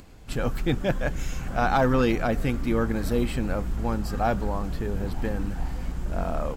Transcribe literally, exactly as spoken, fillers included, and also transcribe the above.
Joking. I really, I think the organization of ones that I belong to has been uh,